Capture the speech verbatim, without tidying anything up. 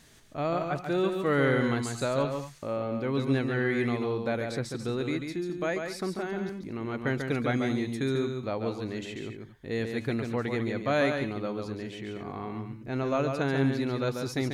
Uh, I feel for myself, um, there was never, you know, that accessibility to bikes sometimes. You know, my parents couldn't buy me on YouTube, that was an issue. If they couldn't afford to give me a bike, you know, that was an issue. Um, and a lot of times, you know, that's the same